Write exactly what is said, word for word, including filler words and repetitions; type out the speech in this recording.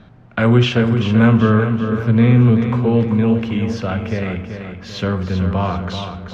I wish I could remember the name of the cold milky sake served in a box.